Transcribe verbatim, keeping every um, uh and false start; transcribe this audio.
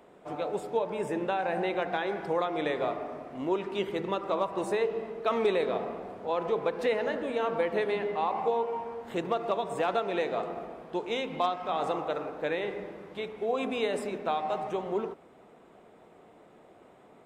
चूँकि उसको अभी ज़िंदा रहने का टाइम थोड़ा मिलेगा, मुल्क की खिदमत का वक्त उसे कम मिलेगा। और जो बच्चे हैं ना जो यहाँ बैठे हुए हैं, आपको खिदमत का वक्त ज़्यादा मिलेगा। तो एक बात का आज़म कर, करें कि कोई भी ऐसी ताकत जो मुल्क